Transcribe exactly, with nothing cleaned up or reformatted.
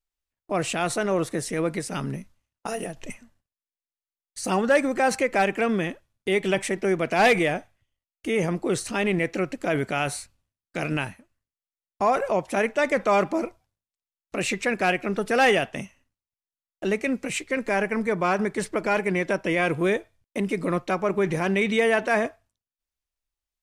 और शासन और उसके सेवक के सामने आ जाते हैं। सामुदायिक विकास के कार्यक्रम में एक लक्ष्य तो ये बताया गया कि हमको स्थानीय नेतृत्व का विकास करना है, और औपचारिकता के तौर पर प्रशिक्षण कार्यक्रम तो चलाए जाते हैं, लेकिन प्रशिक्षण कार्यक्रम के बाद में किस प्रकार के नेता तैयार हुए, इनकी गुणवत्ता पर कोई ध्यान नहीं दिया जाता है।